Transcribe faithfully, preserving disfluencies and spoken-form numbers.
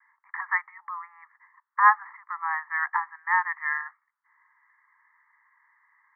because I do believe, as a supervisor, as a manager,